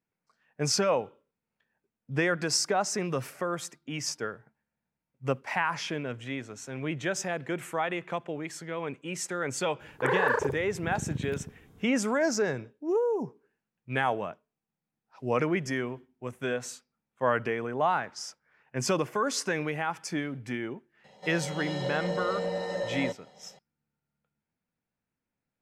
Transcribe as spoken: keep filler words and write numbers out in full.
And so, they are discussing the first Easter, the passion of Jesus. And we just had Good Friday a couple weeks ago and Easter. And so, again, today's message is, He's risen. Woo! Now what? What do we do with this for our daily lives? And so the first thing we have to do is remember Jesus.